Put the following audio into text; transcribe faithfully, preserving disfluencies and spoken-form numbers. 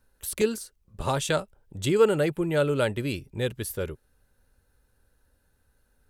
Skills, భాష, జీవన నైపుణ్యాలు లాంటివి నేర్పిస్తారు.